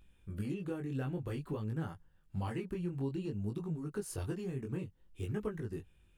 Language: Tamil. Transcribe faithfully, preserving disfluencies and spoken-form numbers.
வீல் கார்டு இல்லாம பைக் வாங்குனா மழை பெய்யும் போது என் முதுகு முழுக்க சகதியாயிடுமே, என்ன பண்றது?